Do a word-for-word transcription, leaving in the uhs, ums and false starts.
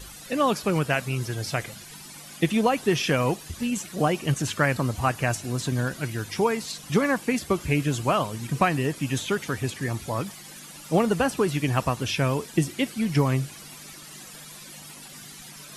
and I'll explain what that means in a second. If you like this show, please like and subscribe on the podcast listener of your choice. Join our Facebook page as well. You can find it if you just search for History Unplugged. And one of the best ways you can help out the show is if you join